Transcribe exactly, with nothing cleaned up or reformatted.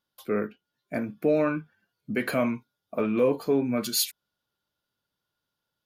prospered, and Bourne became a local magistrate.